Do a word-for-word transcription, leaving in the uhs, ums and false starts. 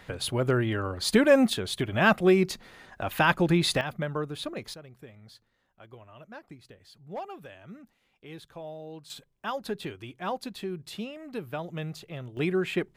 Whether you're a student, a student athlete, a faculty, staff member, there's so many exciting things uh, going on at Mac these days. One of them is called Altitude, the Altitude Team Development and Leadership